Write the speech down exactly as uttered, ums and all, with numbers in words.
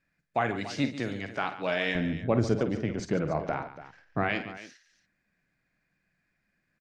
Why do we keep doing it that way? And what is it that we think is good about that, right?